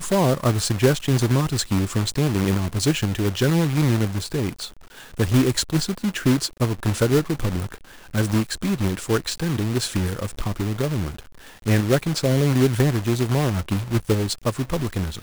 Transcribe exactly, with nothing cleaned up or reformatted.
Far are the suggestions of Montesquieu from standing in opposition to a general union of the states, that he explicitly treats of a confederate republic as the expedient for extending the sphere of popular government, and reconciling the advantages of monarchy with those of republicanism.